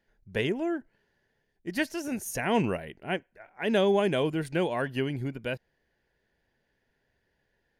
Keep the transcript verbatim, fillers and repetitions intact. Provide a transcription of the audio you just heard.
Baylor? It just doesn't sound right. I I know, I know. There's no arguing who the best.